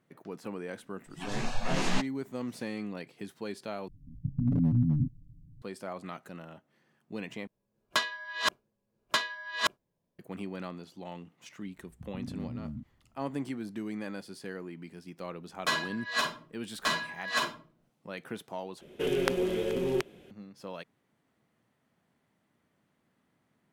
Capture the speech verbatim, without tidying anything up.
like what some of the experts were saying. I agree with them saying like his play style, play style is not gonna win a championship. Like when he went on this long streak of points and whatnot, I don't think he was doing that necessarily because he thought it was how to win. It was just because he had to. Like Chris Paul was, mm-hmm. so like.